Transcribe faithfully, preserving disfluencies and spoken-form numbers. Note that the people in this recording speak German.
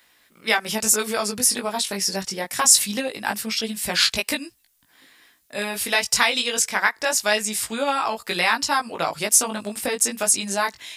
ja, mich hat das irgendwie auch so ein bisschen überrascht, weil ich so dachte, ja krass, viele in Anführungsstrichen verstecken äh, vielleicht Teile ihres Charakters, weil sie früher auch gelernt haben oder auch jetzt noch in einem Umfeld sind, was ihnen sagt,